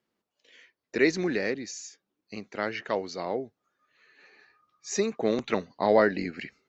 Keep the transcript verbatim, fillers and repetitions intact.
Três mulheres, em traje causal, se encontram ao ar livre.